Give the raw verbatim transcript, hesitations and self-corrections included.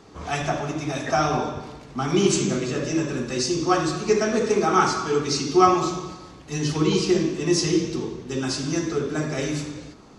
a esta política de Estado magnífica que ya tiene treinta y cinco años y que tal vez tenga más, pero que situamos en su origen, en ese hito del nacimiento del Plan C A I F